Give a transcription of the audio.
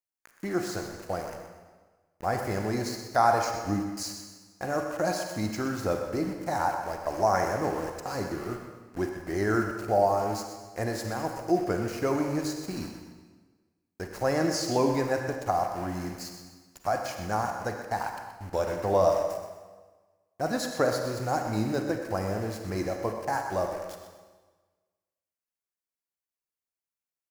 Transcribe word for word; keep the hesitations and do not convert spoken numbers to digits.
Fearsome Plant. My family is Scottish roots, and our crest features a big cat like a lion or a tiger with bared claws and his mouth open showing his teeth. The clan slogan at the top reads, "Touch not the cat, but a glove." Now this crest does not mean that the clan is made up of cat lovers.